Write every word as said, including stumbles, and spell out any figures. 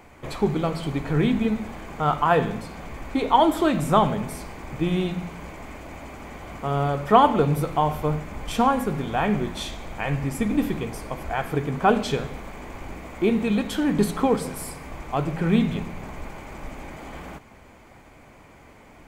who belongs to the Caribbean uh, islands. He also examines the uh, problems of uh, choice of the language and the significance of African culture in the literary discourses of the Caribbean.